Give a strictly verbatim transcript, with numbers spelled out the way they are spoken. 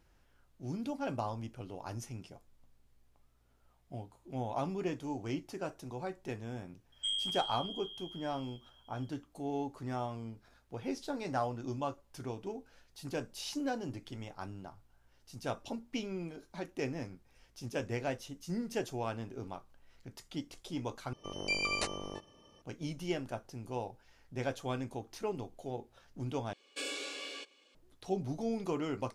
운동할 마음이 별로 안 생겨. 어, 어, 아무래도 웨이트 같은 거 할 때는 진짜 아무것도 그냥 안 듣고 그냥 뭐 헬스장에 나오는 음악 들어도 진짜 신나는 느낌이 안 나. 진짜 펌핑 할 때는 진짜 내가 지- 진짜 좋아하는 음악, 특히 특히 뭐 강, 뭐 이디엠 같은 거 내가 좋아하는 곡 틀어놓고 운동할 더 무거운 거를 막